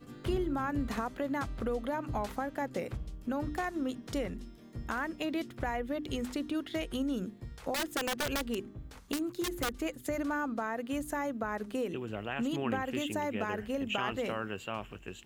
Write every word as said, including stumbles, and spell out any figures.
ᱥᱠᱤᱞ ᱢᱟᱱ ᱫᱷᱟᱯ ᱨᱮᱱᱟᱜ ᱯᱨᱳᱜᱨᱟᱢ ᱚᱯᱷᱟᱨ ᱠᱟᱛᱮ ᱱᱚᱝᱠᱟᱱ ᱢᱤᱫᱴᱟᱝ ᱟᱱᱮᱰᱮᱰ ᱯᱨᱟᱭᱵᱷᱮᱴ ᱤᱱᱥᱴᱤᱴᱤᱭᱩᱴ ᱨᱮ ᱤᱧᱤᱧ ᱚᱞ ᱥᱮᱞᱮᱫᱚᱜ ᱞᱟᱹᱜᱤᱫ, ᱤᱧ ᱠᱤ ᱥᱮᱪᱮᱫ ᱥᱮᱨᱢᱟ ᱵᱟᱨᱜᱮᱥᱟᱭ ᱵᱟᱨᱜᱮᱞ ᱢᱤᱫ ᱵᱟᱨᱜᱮᱥᱟᱭ ᱵᱟᱨᱜᱮᱞ ᱵᱟᱨ ᱨᱮ